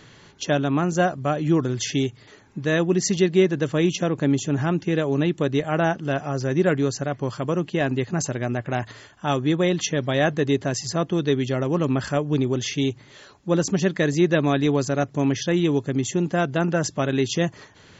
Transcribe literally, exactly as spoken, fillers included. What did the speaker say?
چې له منځه به یوړل شي. د ولسي جرګې د دفاعي چارو کمیسیون هم تیره اونۍ په دې اړه له ازادي راډیو سره په خبرو کې اندېښنه څرګنده کړه او وی ویل چې باید د دې تاسیساتو د ویجاړولو مخه ونیول شي. ولسمشر کرزي د مالیې وزارت په مشرۍ یو کمیسیون ته دنده سپارلې چې